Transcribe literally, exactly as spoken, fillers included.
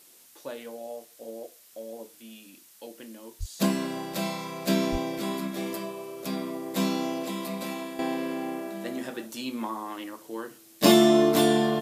play all all all of the open notes. Then you have a D minor chord.